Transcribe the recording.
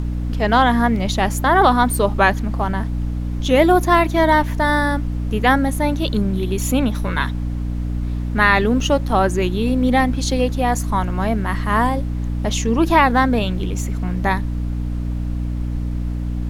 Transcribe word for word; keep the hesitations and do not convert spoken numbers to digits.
کنار هم نشستن و با هم صحبت میکنن. جلوتر که رفتم دیدم مثل اینکه انگلیسی میخونن. معلوم شد تازگی میرن پیش یکی از خانمای محل و شروع کردن به انگلیسی خوندن.